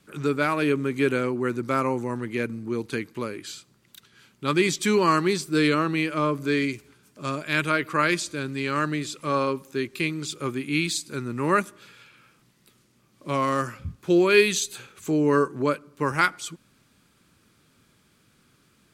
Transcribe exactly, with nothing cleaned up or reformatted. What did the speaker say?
the valley of Megiddo, where the Battle of Armageddon will take place. Now these two armies, the army of the uh, Antichrist and the armies of the kings of the east and the north, are poised for what perhaps